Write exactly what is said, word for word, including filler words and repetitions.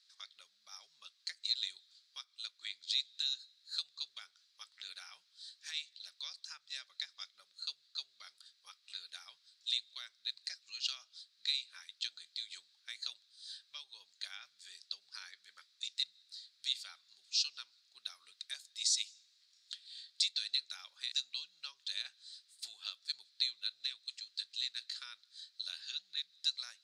hoạt động bảo mật các dữ liệu hoặc là quyền riêng tư không công bằng hoặc lừa đảo, hay là có tham gia vào các hoạt động không công bằng hoặc lừa đảo liên quan đến các rủi ro gây hại cho người tiêu dùng hay không, bao gồm cả về tổn hại về mặt uy tín, vi phạm mục số năm của đạo luật F T C. Trí tuệ nhân tạo hay tương đối non trẻ, phù hợp với mục tiêu đã nêu của Chủ tịch Lina Khan là hướng đến tương lai